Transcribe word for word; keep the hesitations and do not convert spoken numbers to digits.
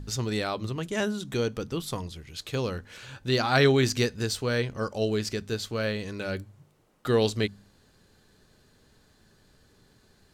some of the albums. I'm like, yeah, this is good, but those songs are just killer. The I Always Get This Way or Always Get This Way and uh, Girls Make